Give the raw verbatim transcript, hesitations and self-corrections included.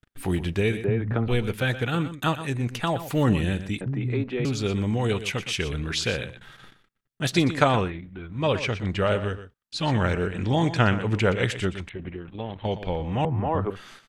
for you today that comes away of the fact that I'm out in California at the, at the A J Memorial Truck Show in Merced. My esteemed colleague, the Muller trucking driver, songwriter, and longtime Overdrive Extra contributor, Long Haul Paul Marhook,